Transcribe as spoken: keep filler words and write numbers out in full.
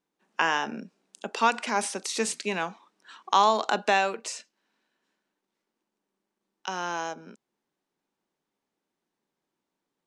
um, a podcast that's just, you know, all about um,